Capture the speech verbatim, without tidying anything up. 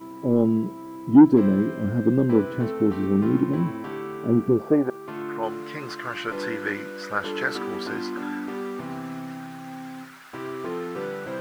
on Udemy. I have a number of chess courses on Udemy, and you can see that from Kingscrusher T V slash chess courses.